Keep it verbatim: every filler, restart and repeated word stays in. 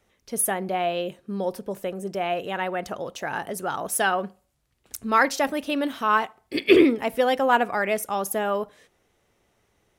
to Sunday, multiple things a day, and I went to Ultra as well. So March definitely came in hot. I feel like a lot of artists also